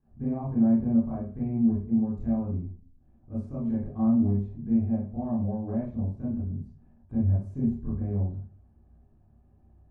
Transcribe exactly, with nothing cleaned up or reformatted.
They often identify fame with immortality, a subject on which they had far more rational sentiments than have since prevailed.